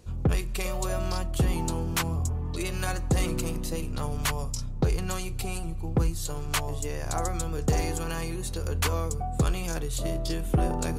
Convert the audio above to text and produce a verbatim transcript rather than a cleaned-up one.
No, you can't wear my chain no more. We not a thing, can't take no more. Waiting on your king, you could wait some more. Yeah, I remember days when I used to adore her. Funny how this shit just flipped like a